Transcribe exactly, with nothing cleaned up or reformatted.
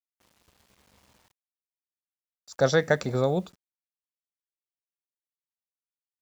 Скажи, как их зовут?